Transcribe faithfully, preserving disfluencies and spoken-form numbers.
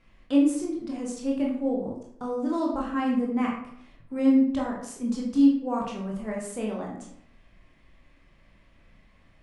Instant it has taken hold, a little behind the neck, Grim darts into deep water with her assailant.